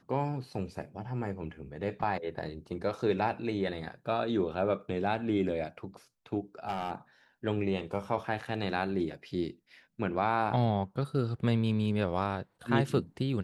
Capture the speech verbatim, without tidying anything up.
ก็สงสัยว่าทำไมผมถึงไม่ได้ไปแต่จริงๆก็คือลาดลีอะไรเงี้ยก็อยู่แค่แบบในลาดลีเลยอ่ะทุกทุกอ่าโรงเรียนก็เข้าค่ายแค่ในลาดลีอ่ะพี่เหมือนว่าอ๋อก็คือมันมีมีแบบว่าค่ายฝึกมี ที่อยู่